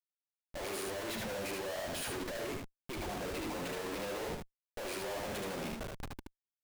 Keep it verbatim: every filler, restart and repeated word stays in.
Els usuaris poden jugar en solitari i competir contra l'ordinador o jugar contra un amic.